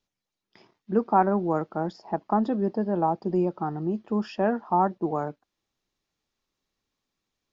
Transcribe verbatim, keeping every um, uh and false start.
Blue-collar workers have contributed a lot to the economy through sheer hard work.